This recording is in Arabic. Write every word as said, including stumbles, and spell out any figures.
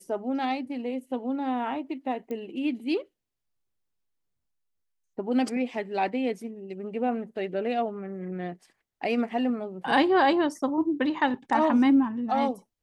صابونة عادي، اللي هي الصابونة عادي بتاعت الإيد دي، صابونة بريحة العادية دي اللي بنجيبها من الصيدلية أو من أي محل منظفات. ايوه ايوه الصابون بريحة بتاع اه الحمام على العادي. اه